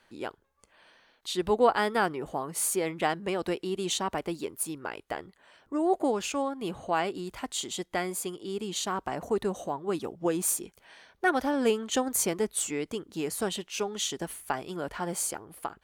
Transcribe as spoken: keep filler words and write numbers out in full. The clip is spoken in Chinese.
一样。只不过安娜女皇显然没有对伊丽莎白的演技买单。如果说你怀疑她只是担心伊丽莎白会对皇位有威胁，那么她临终前的决定也算是忠实的反映了她的想法。